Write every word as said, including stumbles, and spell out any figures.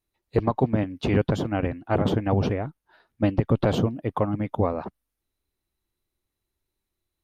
Emakumeen txirotasunaren arrazoi nagusia mendekotasun ekonomikoa da.